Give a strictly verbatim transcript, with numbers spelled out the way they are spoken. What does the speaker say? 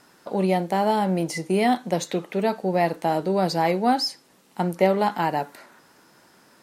orientada a migdia, d'estructura coberta a dues aigües, amb teula àrab.